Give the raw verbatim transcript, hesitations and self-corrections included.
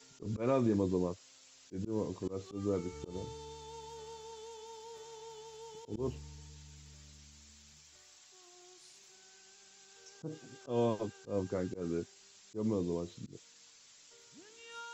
Ben alayım o zaman. Dedim o kadar söz verdik sana. Olur. Tamam, tamam kanka hadi. Gömme o zaman şimdi.